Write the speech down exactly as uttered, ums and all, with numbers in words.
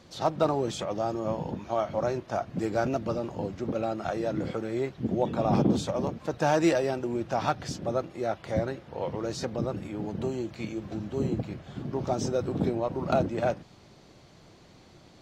haddana way socdaan muxuu xoreynta deegaano badan oo Jubbaland ayaa la xoreeyay kuwa kala hadda socdo fatahaadii ayaan dhaweeytaa hakis badan yaa keenay oo culays badan iyo wadooyinkii iyo buundooyinkii dhulkan sidaad ogtiin waa dhul aad iyo aad